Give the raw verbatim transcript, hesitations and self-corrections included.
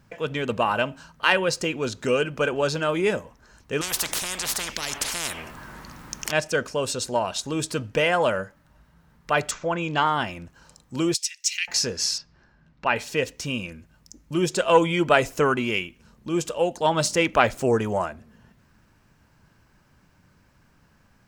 was near the bottom. Iowa State was good, but it wasn't O U. They lose to Kansas State by ten. That's their closest loss. Lose to Baylor by twenty-nine. Lose to Texas by fifteen. Lose to O U by thirty-eight. Lose to Oklahoma State by forty-one.